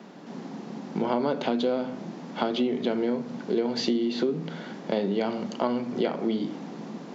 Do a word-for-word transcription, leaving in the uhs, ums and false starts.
Mohamed Taji Haji Jamil Leong Yee Soo and Yang Ng Yak Whee